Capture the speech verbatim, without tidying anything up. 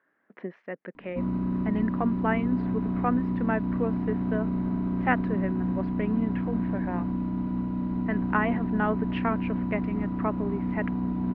"'Tis," said the Cape, and in compliance with a promise to my poor sister, said to him and was bringing it home for her, and I have now the charge of getting it properly set.